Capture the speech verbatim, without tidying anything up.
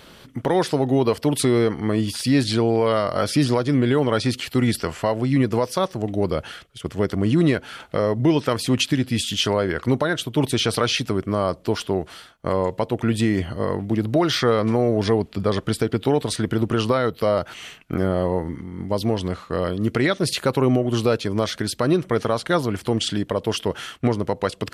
прошлого года в Турции съездил, съездил один миллион российских туристов, а в июне двадцатого года, то есть вот в этом июне, было там всего четыре тысячи человек. Ну, понятно, что Турция сейчас рассчитывает на то, что поток людей будет больше, но уже вот даже представители туротрасли предупреждают о возможных неприятностях, которые могут ждать. И наши корреспонденты про это рассказывали, в том числе и про то, что можно попасть под